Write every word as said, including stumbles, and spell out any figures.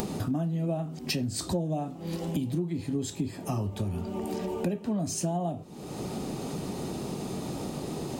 Kmanjeva, Čenskova i drugih ruskih autora. Prepuna sala